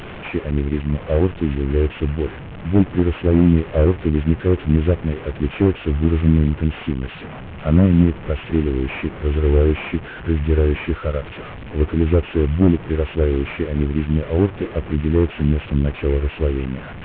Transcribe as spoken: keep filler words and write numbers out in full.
Аневризма аорты является боль. Боль при расслоении аорты возникает внезапно и отличается выраженной интенсивностью. Она имеет простреливающий, разрывающий, раздирающий характер. Локализация боли при расслаивающей аневризме аорты определяется местом начала расслоения.